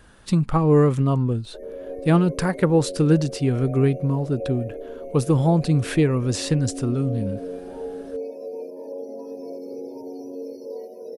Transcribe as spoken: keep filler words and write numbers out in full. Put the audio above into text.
The power of numbers, the unattackable stolidity of a great multitude, was the haunting fear of a sinister loneliness.